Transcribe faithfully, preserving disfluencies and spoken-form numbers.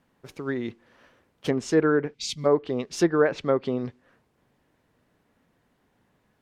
three considered smoking, cigarette smoking